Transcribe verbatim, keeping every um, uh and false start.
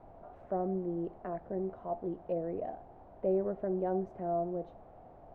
from the Akron-Copley area. They were from Youngstown, which